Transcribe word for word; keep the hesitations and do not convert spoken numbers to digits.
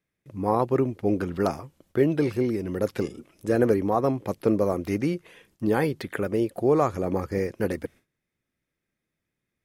மாபெரும் பொங்கல் விழா பெண்டல்கள் என்னுமிடத்தில் ஜனவரி மாதம் பத்தொன்பதாம் தேதி ஞாயிற்றுக்கிழமை கோலாகலமாக நடைபெறும்.